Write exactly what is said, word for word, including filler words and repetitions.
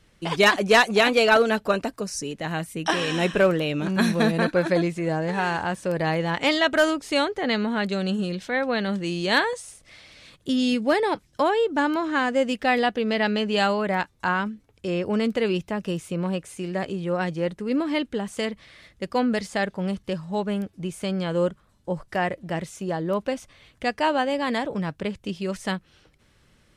Ya, ya, ya han llegado unas cuantas cositas, así que no hay problema. Bueno, pues felicidades a, a Zoraida. En la producción tenemos a Johnny Hilfer. Buenos días. Y bueno, hoy vamos a dedicar la primera media hora a eh, una entrevista que hicimos Exilda y yo ayer. Tuvimos el placer de conversar con este joven diseñador Oscar García López, que acaba de ganar una prestigiosa